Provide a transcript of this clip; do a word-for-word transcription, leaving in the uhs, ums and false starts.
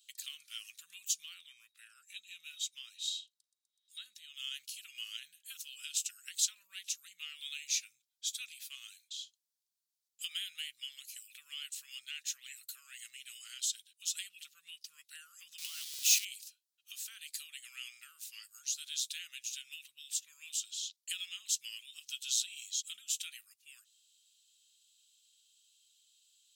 A compound promotes myelin repair in M S mice. Lanthionine ketamine ethyl ester accelerates remyelination, study finds. A man-made molecule derived from a naturally occurring amino acid was able to promote the repair of the myelin sheath, a fatty coating around nerve fibers that is damaged in multiple sclerosis, in a mouse model of the disease, a new study report.